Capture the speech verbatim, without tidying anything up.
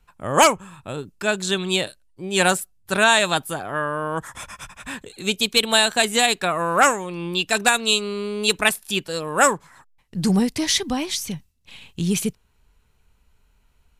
Как же мне не расстраиваться? Ведь теперь моя хозяйка никогда мне не простит. Думаю, ты ошибаешься. Если